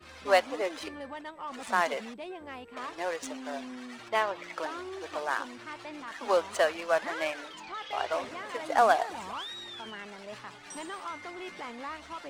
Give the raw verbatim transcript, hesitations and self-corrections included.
who had hitherto decided notice of her, now exclaimed with a laugh, "Who will tell you what her name is, Bottle? It's Ella."